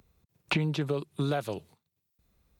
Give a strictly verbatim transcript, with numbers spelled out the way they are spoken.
Gingival level.